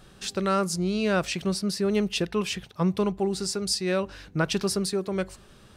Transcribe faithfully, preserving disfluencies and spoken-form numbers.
čtrnáct dní a všechno jsem si o něm četl, všechno, Antonopoulose jsem si jel, načetl jsem si o tom, jak